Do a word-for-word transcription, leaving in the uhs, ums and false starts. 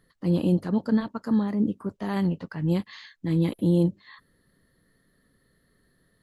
Tanyain kamu kenapa kemarin ikutan gitu kan ya. Nanyain